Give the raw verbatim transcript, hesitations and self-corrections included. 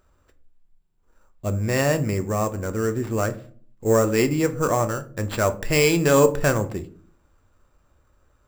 A man may rob another of his life, or a lady of her honour, and shall pay no penalty.